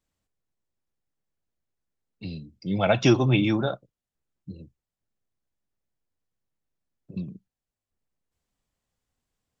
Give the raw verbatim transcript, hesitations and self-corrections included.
Ừ. Nhưng mà nó chưa có người yêu đó. Ừ. Ừ.